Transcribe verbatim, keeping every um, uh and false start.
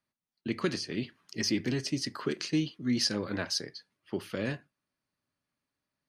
Liquidity is the ability to quickly resell an asset for fair.